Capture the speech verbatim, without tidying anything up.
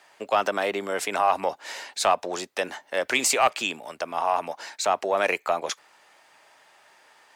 mukaan tämä Eddie Murphyn hahmo saapuu sitten, Prinssi Akeem on tämä hahmo, saapuu Amerikkaan, koska